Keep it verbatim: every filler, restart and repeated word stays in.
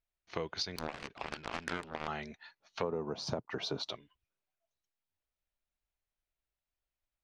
focusing light on an underlying photoreceptor system.